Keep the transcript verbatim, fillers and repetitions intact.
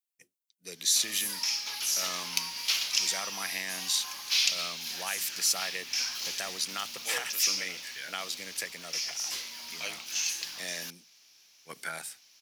the decision um, was out of my hands. Um, life decided that that was not the path for me, and I was going to take another path. You know? And what path?